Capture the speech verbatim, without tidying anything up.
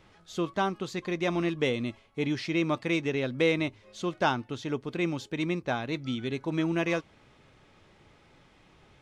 soltanto se crediamo nel bene e riusciremo a credere al bene soltanto se lo potremo sperimentare e vivere come una realtà.